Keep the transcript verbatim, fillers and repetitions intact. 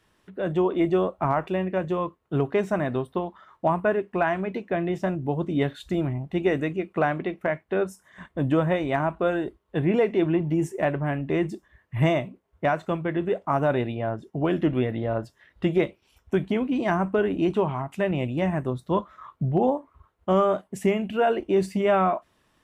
जो ये जो हार्टलैंड का जो लोकेशन है दोस्तों, वहाँ पर क्लाइमेटिक कंडीशन बहुत ही एक्सट्रीम है। ठीक है, देखिए क्लाइमेटिक फैक्टर्स जो है यहाँ पर रिलेटिवली डिसएडवांटेज हैं as compare to the other areas, well to do areas. ठीक है, तो क्योंकि यहाँ पर ये जो हार्टलैंड एरिया है दोस्तों, वो सेंट्रल एशिया